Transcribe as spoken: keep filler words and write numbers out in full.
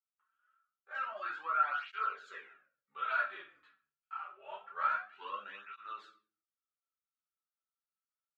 That always what I should have said, but I didn't. I walked right plumb into the...